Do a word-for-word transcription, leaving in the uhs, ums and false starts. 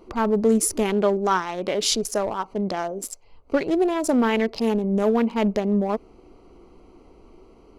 Probably Scandal lied, as she so often does, for even as a minor canon no one had been more